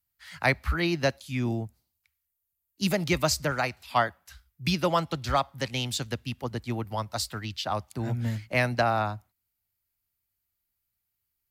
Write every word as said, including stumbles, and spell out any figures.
I pray that you even give us the right heart. Be the one to drop the names of the people that you would want us to reach out to. Amen. And uh,